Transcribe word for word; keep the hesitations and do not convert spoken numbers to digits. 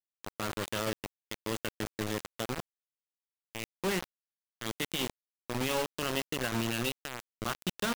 más rodeado de cosas que eh, bueno, no sé si comió solamente la milanesa básica